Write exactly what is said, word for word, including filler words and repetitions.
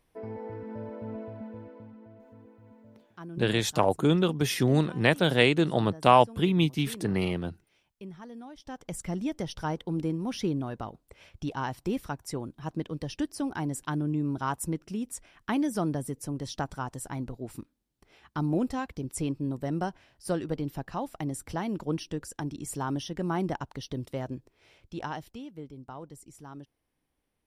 Er is taalkundig besjoen net een reden om een taal primitief te nemen. In Halle-Neustadt eskaliert der Streit um den Moscheenneubau. Die AfD-Fraktion hat mit Unterstützung eines anonymen Ratsmitglieds eine Sondersitzung des Stadtrates einberufen. Am Montag, dem zehnten November, soll über den Verkauf eines kleinen Grundstücks an die islamische Gemeinde abgestimmt werden. Die AfD will den Bau des islamischen